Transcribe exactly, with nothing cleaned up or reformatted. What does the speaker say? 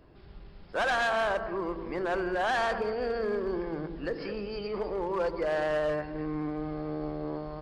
salaatu min allahi lasi huwa jaam